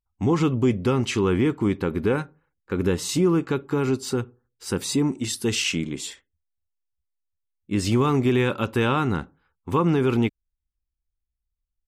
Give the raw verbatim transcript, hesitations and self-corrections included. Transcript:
может быть дан человеку и тогда, когда силы, как кажется, совсем истощились. Из Евангелия от Иоанна вам наверняка